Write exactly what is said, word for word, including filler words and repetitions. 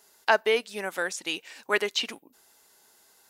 a big university where the tu-